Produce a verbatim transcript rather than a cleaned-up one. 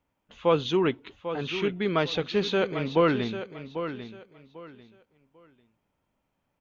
for Zurich and should be my successor in Berlin.